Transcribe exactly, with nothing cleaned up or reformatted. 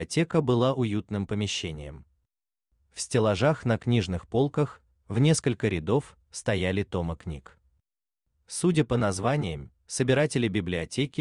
Библиотека была уютным помещением. В стеллажах на книжных полках в несколько рядов стояли томы книг. Судя по названиям, собиратели библиотеки